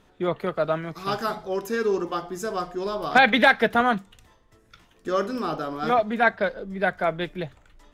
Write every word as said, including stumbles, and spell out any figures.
Yok yok adam yok. Hakan ortaya doğru bak, bize bak, yola bak. Ha bir dakika tamam. Gördün mü adamı? Yok bir dakika bir dakika bekle.